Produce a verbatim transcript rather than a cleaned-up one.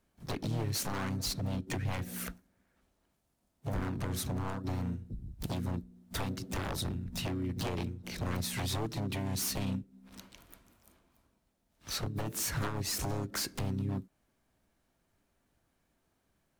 the E S lines need to have numbers more than even twenty thousand till you're getting nice result into your scene. So that's how it looks, and you